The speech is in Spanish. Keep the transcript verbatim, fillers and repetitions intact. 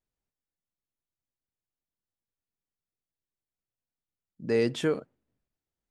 De hecho,